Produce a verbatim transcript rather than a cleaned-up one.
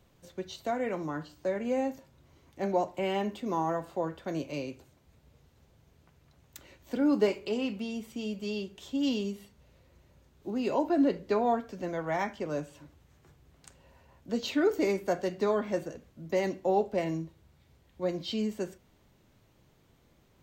which started on March thirtieth and will end tomorrow, four twenty-eight. Through the A B C D keys, we open the door to the miraculous. The truth is that the door has been open when Jesus